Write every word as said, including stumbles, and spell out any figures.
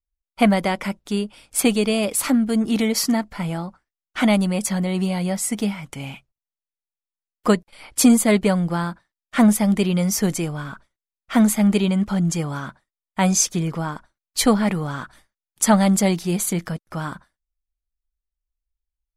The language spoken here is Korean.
해마다 각기 세겔의 삼분 일을 수납하여 하나님의 전을 위하여 쓰게 하되 곧 진설병과 항상 드리는 소제와 항상 드리는 번제와 안식일과 초하루와 정한 절기에 쓸 것과